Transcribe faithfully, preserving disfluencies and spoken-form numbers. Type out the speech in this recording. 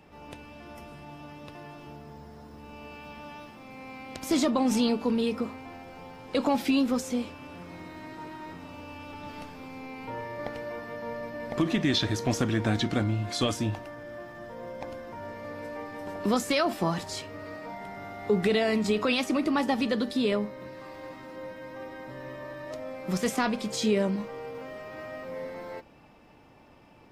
Seja bonzinho comigo. Eu confio em você. Por que deixa a responsabilidade pra mim, sozinho? Você é o forte. O grande, e conhece muito mais da vida do que eu. Você sabe que te amo.